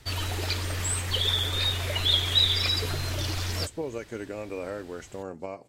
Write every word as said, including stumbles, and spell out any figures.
I suppose I could have gone to the hardware store and bought